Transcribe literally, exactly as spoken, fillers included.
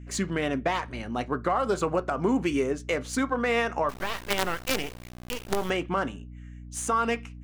Superman and Batman. Like, regardless of what the movie is, if Superman or Batman are in it, it will make money. Sonic